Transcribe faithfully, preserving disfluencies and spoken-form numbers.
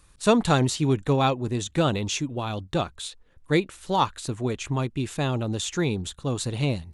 Sometimes he would go out with his gun and shoot wild ducks, great flocks of which might be found on the streams close at hand.